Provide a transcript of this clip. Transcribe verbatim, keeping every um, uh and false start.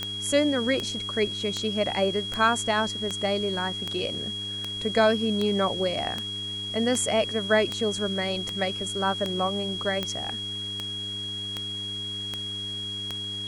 Soon the wretched creature she had aided passed out of his daily life again, to go he knew not where, and this act of Rachel's remained to make his love and longing greater.